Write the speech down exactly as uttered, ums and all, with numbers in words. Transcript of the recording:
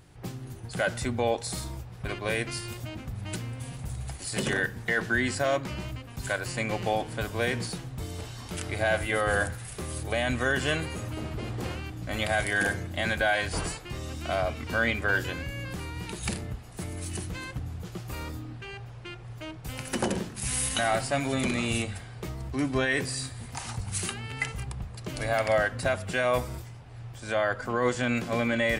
It's got two bolts for the blades. This is your air breeze hub. It's got a single bolt for the blades. You have your land version, and you have your anodized uh, marine version. Now assembling the blue blades, we have our Tough Gel, which is our corrosion eliminator